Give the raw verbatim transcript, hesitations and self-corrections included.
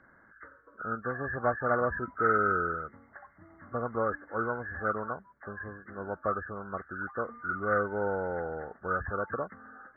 Entonces va a ser algo así que, por ejemplo, hoy vamos a hacer uno, entonces nos va a aparecer un martillito y luego voy a hacer otro.